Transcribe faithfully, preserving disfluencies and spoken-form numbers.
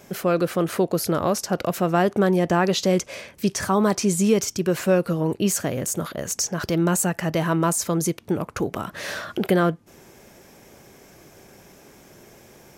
Folge von Fokus Nahost hat Offer Waldmann ja dargestellt, wie traumatisiert die Bevölkerung Israels noch ist, nach dem Massaker der Hamas vom siebten Oktober. Und genau